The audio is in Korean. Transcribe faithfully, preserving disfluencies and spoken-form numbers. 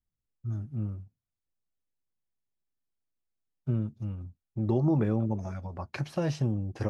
음, 음, 음, 음. 너무 매운 것 말고 막 캡사이신